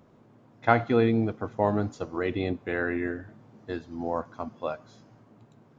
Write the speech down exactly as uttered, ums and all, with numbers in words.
Calculating the performance of radiant barrier is more complex.